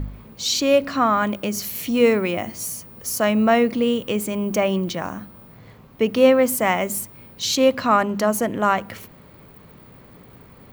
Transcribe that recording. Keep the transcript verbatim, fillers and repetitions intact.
Shere Khan is furious, so Mowgli is in danger. Bagheera says Shere Khan doesn't like